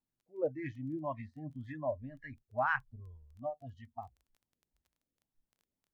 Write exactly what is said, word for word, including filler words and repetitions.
circula desde mil novecentos e noventa e quatro. Notas de papel.